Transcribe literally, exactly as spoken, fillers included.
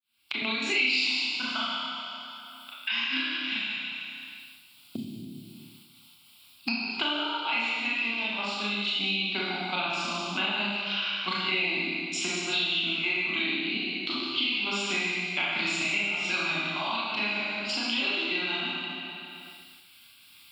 Não existe. Então, aí você tem aquele negócio da gente pegou o coração, né? Porque segundo a gente vê por aí, tudo que você acrescenta ao seu redor tem a ver com o seu dia a dia, né?